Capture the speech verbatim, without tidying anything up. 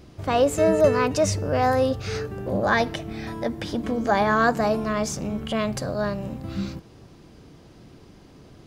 Faces, and I just really like the people they are. They're nice and gentle and